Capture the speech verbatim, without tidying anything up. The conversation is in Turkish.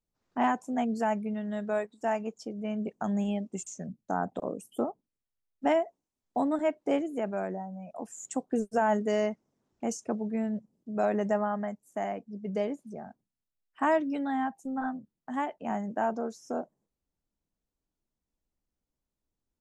Hayatın en güzel gününü, böyle güzel geçirdiğin bir anıyı düşün daha doğrusu. Ve onu hep deriz ya böyle hani of çok güzeldi. Keşke bugün böyle devam etse gibi deriz ya. Her gün hayatından her yani daha doğrusu